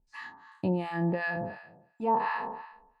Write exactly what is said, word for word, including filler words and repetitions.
And uh, yeah,